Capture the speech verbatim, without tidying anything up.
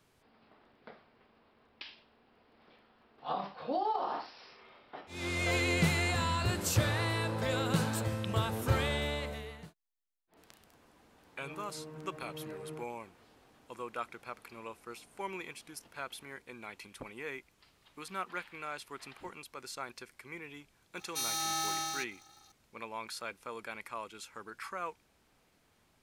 Of course! We are the champions, my friend. And thus, the Pap smear was born. Although Doctor Papacanolo first formally introduced the Pap smear in nineteen twenty-eight, it was not recognized for its importance by the scientific community until nineteen forty-three, when alongside fellow gynecologist Herbert Trout,